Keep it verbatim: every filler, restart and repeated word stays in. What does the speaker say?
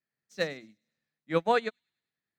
sei. Io voglio